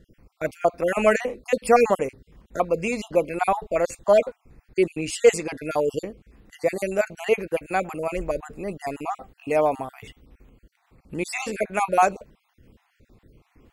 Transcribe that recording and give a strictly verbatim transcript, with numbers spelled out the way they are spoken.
अथवा त्रण मळे के छ मळे आ बधी ज घटनाओं परस्पर के निशेष घटनाओं छे जेनी अंदर दरेक घटना बनवानी बाबतने ध्यानमां लेवामां आवे छे। निशेष घटना बाद